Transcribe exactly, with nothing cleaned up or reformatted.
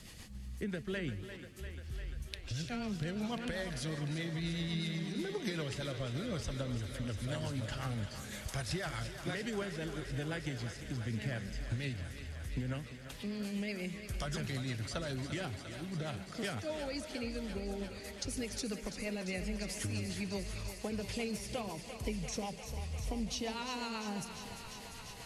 in the plane. My bags or maybe maybe you know sometimes no you can't. But yeah, maybe where the, the luggage is, is being kept. Maybe. You know? Mm, maybe. But okay, yeah. Yeah. Stowaways can even go just next to the propeller there. I think I've seen people, when the plane stops, they drop from just